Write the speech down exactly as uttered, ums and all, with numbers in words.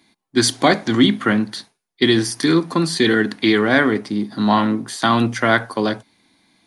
Despite the reprint, it is still considered a rarity among soundtrack collectors.